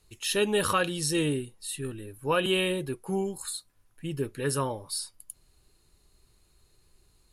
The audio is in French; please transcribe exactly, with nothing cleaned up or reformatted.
est généralisée sur les voiliers de course puis de plaisance.